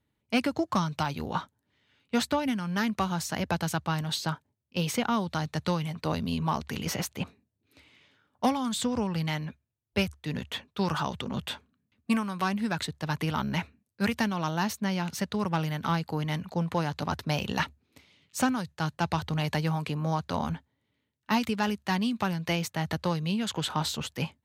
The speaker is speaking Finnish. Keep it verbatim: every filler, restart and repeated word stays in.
Eikö kukaan tajua? Jos toinen on näin pahassa epätasapainossa, ei se auta, että toinen toimii maltillisesti. Olo on surullinen, pettynyt, turhautunut. Minun on vain hyväksyttävä tilanne. Yritän olla läsnä ja se turvallinen aikuinen, kun pojat ovat meillä. Sanoittaa tapahtuneita johonkin muotoon. Äiti välittää niin paljon teistä, että toimii joskus hassusti.